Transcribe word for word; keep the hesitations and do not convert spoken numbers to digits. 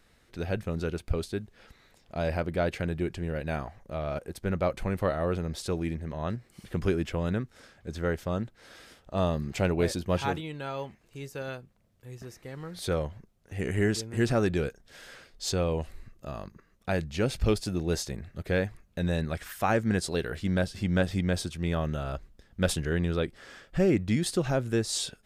to the headphones I just posted. I have a guy trying to do it to me right now. Uh, it's been about twenty-four hours and I'm still leading him on, completely trolling him. It's very fun. Um, trying to waste Wait, as much. How of do you know he's a he's a scammer? So here, here's here's how they do it. So um, I had just posted the listing, okay, and then like five minutes later, he mess he mess he messaged me on uh, Messenger, and he was like, "Hey, do you still have this